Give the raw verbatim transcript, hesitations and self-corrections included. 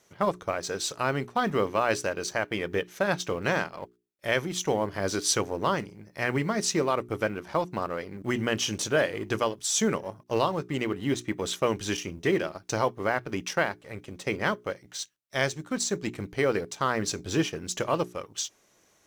health crisis, I'm inclined to advise that it's happening a bit faster now. Every storm has its silver lining, and we might see a lot of preventative health monitoring we'd mentioned today developed sooner, along with being able to use people's phone positioning data to help rapidly track and contain outbreaks, as we could simply compare their times and positions to other folks.